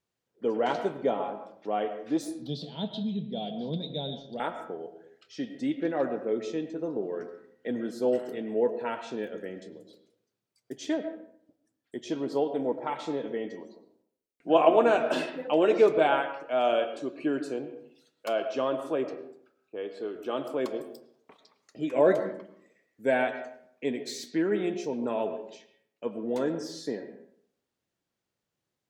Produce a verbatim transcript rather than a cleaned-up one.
the wrath of God, right? This, this attribute of God, knowing that God is wrathful, should deepen our devotion to the Lord and result in more passionate evangelism. It should. It should result in more passionate evangelism. Well, I want to I want to go back uh, to a Puritan, uh, John Flavel. Okay, so John Flavel, he argued that an experiential knowledge of one's sin